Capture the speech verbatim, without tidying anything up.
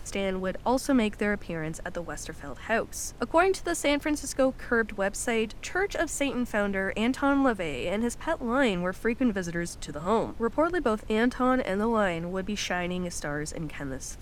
Stan would also make their appearance at the Westerfeld house. According to the San Francisco Curbed website, Church of Satan founder Anton LaVey and his pet lion were frequent visitors to the home. Reportedly, both Anton and the lion would be shining stars in Kenneth's